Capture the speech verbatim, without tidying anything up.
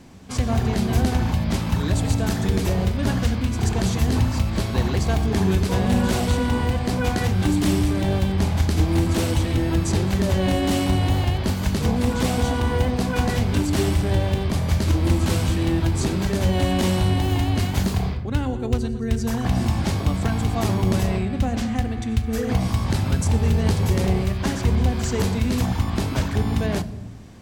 Unless we start today, we're not gonna be discussions. Then let's start with when I woke, I was in prison. My friends were far away, and if I hadn't had them in toothpick, I'd still be there today. I was getting left to safety, and I couldn't bear